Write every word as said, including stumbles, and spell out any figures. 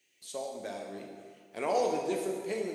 Salt and Battery, and all of the different payment